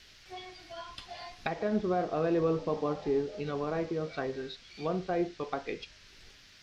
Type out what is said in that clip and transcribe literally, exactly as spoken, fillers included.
Patterns were available for purchase in a variety of sizes, one size per package.